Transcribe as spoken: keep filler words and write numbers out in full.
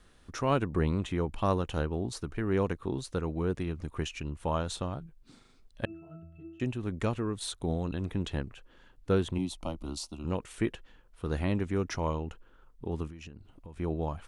Try to bring to your parlour tables the periodicals that are worthy of the Christian fireside, and try to pitch into the gutter of scorn and contempt those newspapers that are not fit for the hand of your child or the vision of your wife.